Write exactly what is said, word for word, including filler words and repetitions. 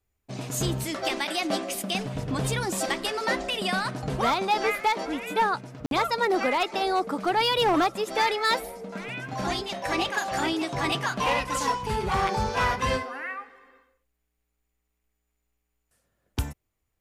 シーツーキャバリアミックス犬、もちろん柴犬も待ってるよ。ワンラブスタッフ一同、皆様のご来店を心よりお待ちしております。子犬子猫、子犬子猫、ペットショップワンラブ。